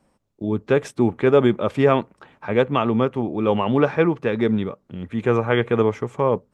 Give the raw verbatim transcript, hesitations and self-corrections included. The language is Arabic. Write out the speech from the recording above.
والتكست وكده بيبقى فيها حاجات معلومات و- ولو معمولة حلو بتعجبني بقى، يعني في كذا حاجة كده بشوفها